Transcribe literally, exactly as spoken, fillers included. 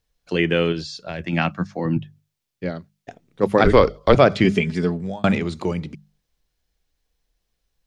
Kaleidos, uh, I think, outperformed. Yeah. yeah. Go for it. I thought, I thought two things. Either one, it was going to be